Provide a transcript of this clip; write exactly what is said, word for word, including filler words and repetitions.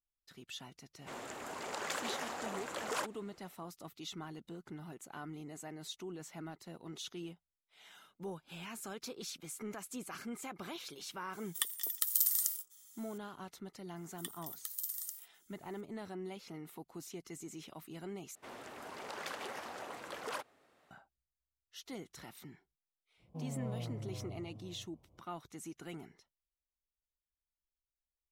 Trieb schaltete. Sie schreckte hoch, als Udo mit der Faust auf die schmale Birkenholzarmlehne seines Stuhles hämmerte und schrie: »Woher sollte ich wissen, dass die Sachen zerbrechlich waren?« Mona atmete langsam aus. Mit einem inneren Lächeln fokussierte sie sich auf ihren Nächsten. Stilltreffen. Diesen wöchentlichen Energieschub brauchte sie dringend.